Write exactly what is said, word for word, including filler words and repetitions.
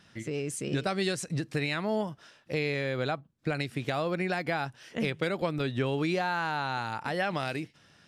Sí, sí. Yo también, yo, yo teníamos, eh, ¿verdad? planificado venir acá, eh, pero cuando yo vi a, a Yamari,